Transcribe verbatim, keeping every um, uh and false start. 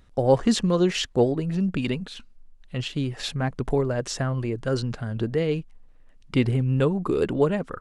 all his mother's scoldings and beatings, and she smacked the poor lad soundly a dozen times a day, did him no good whatever.